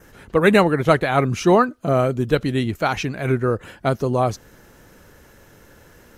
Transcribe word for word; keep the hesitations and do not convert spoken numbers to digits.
But right now we're going to talk to Adam Shorn, uh, the deputy fashion editor at the Los